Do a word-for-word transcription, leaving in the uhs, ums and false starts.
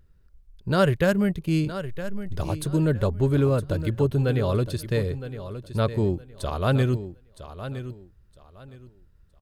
నా రిటైర్మెంట్కి దాచుకున్న డబ్బు విలువ తగ్గిపోతుందని ఆలోచిస్తే నాకు చాలా నిరుత్సాహంగా ఉంది.